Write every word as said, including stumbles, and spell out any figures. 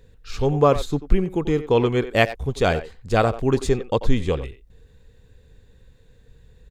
সোমবার সুপ্রিম কোর্টের কলমের এক খোঁচায় যারা পড়েছেন অথৈ জলে